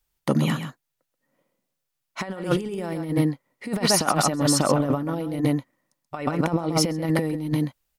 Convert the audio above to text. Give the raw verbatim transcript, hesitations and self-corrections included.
Hän oli hiljainen, hyvässä asemassa oleva nainen, aivan tavallisen näköinen,